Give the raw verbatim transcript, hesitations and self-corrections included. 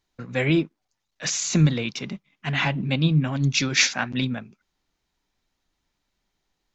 very assimilated and had many non-Jewish family members.